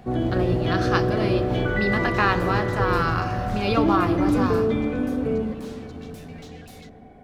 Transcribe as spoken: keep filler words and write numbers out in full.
อะไรอย่างเงี้ยค่ะก็เลยมีมาตรการว่าจะมีนโยบายว่าจะ